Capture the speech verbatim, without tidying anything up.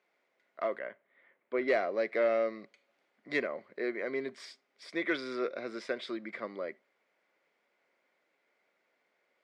Okay. But yeah, like, um, you know, it, I mean, it's, sneakers is, has essentially become, like,